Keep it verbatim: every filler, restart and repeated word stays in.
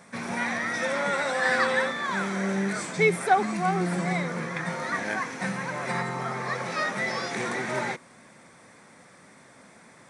He's so close in.